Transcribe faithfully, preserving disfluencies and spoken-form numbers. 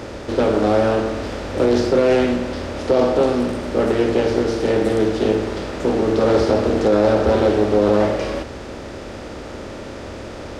बनाया और इस तरह ही स्टार्टन तुहाडे कैसे स्टेट के गुरुद्वारा स्थापित कराया, पहला गुरुद्वारा